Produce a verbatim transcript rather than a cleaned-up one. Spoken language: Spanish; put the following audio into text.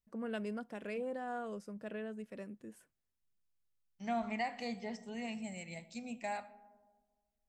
como la misma carrera o son carreras diferentes? No, mira que yo estudio ingeniería química,